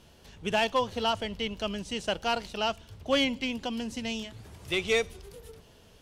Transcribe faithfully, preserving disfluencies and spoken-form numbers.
विधायकों के खिलाफ एंटी इनकम्बेंसी, सरकार के खिलाफ कोई एंटी इनकम्बेंसी नहीं है। देखिए,